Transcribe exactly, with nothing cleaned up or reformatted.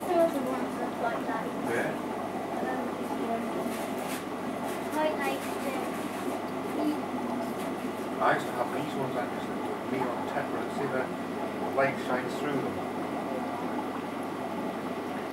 왜? I used to have these ones like this with neon temper and see the light shines through them.